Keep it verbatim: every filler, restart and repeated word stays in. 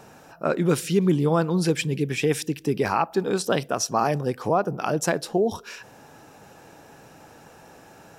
über vier Millionen unselbstständige Beschäftigte gehabt in Österreich. Das war ein Rekord, ein Allzeithoch.